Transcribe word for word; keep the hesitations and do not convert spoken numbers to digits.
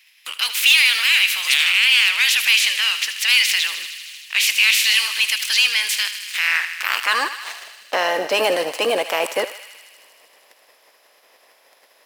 Ook vier januari volgens ja. mij. Hè? Ja, Reservation Dogs, het tweede seizoen. Als je het eerste seizoen nog niet hebt gezien, mensen, ga kijken. Uh, dwingende, dwingende kijken.